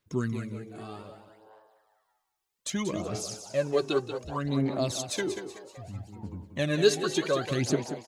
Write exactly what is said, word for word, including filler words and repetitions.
bringing uh, to us and what they're bringing us to. And in this particular case,